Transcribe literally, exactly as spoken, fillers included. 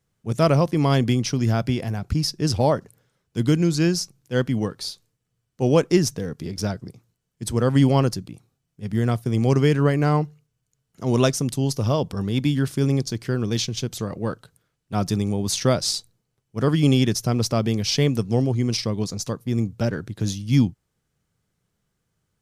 Without a healthy mind, being truly happy and at peace is hard. The good news is therapy works. But what is therapy exactly? It's whatever you want it to be. Maybe you're not feeling motivated right now and would like some tools to help. Or maybe you're feeling insecure in relationships or at work, not dealing well with stress. Whatever you need, it's time to stop being ashamed of normal human struggles and start feeling better because you